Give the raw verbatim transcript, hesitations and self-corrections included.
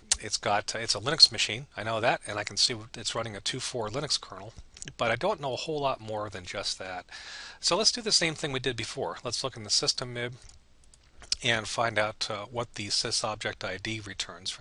it's got it's a Linux machine. I know that, and I can see it's running a two point four Linux kernel, but I don't know a whole lot more than just that. So let's do the same thing we did before. Let's look in the system mib and find out uh, what the sysobject I D returns.